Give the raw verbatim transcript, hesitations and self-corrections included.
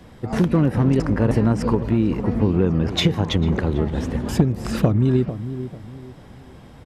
Sunt unele familii în care se nasc copii cu probleme. Ce facem în cazurile astea? Sunt familii